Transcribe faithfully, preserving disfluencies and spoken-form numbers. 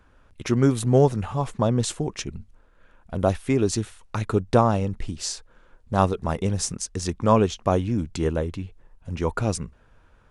It removes more than half my misfortune, and I feel as if I could die in peace, now that my innocence is acknowledged by you, dear lady, and your cousin.